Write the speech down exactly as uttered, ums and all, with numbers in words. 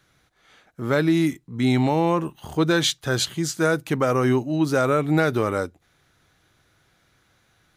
ولی بیمار خودش تشخیص داد که برای او ضرر ندارد.